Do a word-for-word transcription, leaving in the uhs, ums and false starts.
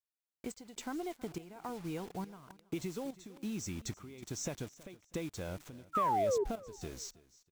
is to determine if the data are real or not. It is all too easy to create a set of fake data for nefarious purposes.